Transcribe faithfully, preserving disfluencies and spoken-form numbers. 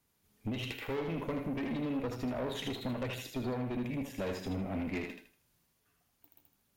Nicht folgen konnten wir Ihnen, was den Ausschluss von rechtsbesorgenden Dienstleistungen angeht.